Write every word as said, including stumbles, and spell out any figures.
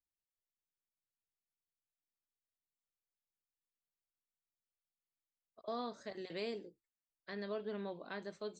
اه خلي بالك، انا برضو لما ببقى قاعده فاضيه